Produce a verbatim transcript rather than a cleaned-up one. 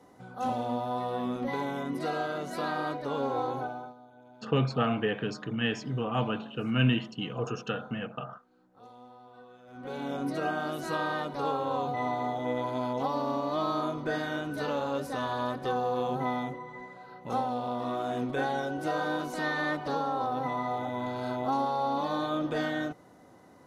Volkswagenwerke ist gemäß überarbeiteter Mönch die Autostadt mehrfach.